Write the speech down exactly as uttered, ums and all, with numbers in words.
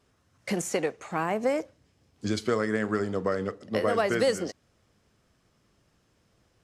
considered private. You just feel like it ain't really nobody, no, nobody's, nobody's business. business.